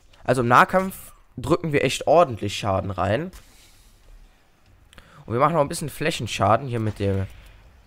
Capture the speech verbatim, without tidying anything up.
Also im Nahkampf drücken wir echt ordentlich Schaden rein. Und wir machen noch ein bisschen Flächenschaden hier mit dem